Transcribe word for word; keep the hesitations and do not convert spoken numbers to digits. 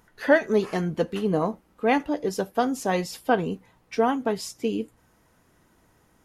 Currently in "The Beano", Grandpa is a fun-sized funny drawn by Steve.